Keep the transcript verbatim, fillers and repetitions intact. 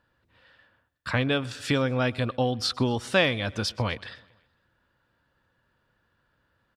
Kind of feeling like an old school thing at this point.